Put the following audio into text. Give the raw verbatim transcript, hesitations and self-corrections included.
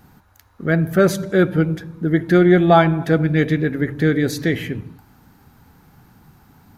When first opened, the Victoria line terminated at Victoria station.